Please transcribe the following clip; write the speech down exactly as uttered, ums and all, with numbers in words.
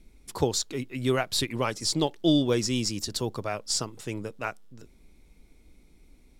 Of course, you're absolutely right. It's not always easy to talk about something that that, that